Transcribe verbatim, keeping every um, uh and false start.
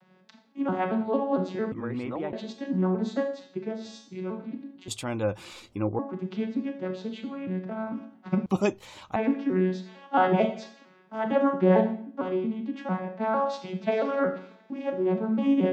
You know, having little ones here, maybe I just didn't notice it because, you know, just trying to, you know, work with the kids and get them situated. Um, but I am curious. Uh, Nate, I've never been, but you need to try it out. Steve Taylor, we have never made it.